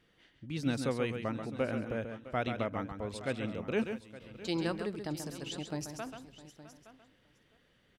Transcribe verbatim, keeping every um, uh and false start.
biznesowej w banku B N P Paribas Bank Polska. Dzień dobry. Dzień dobry, witam serdecznie Państwa.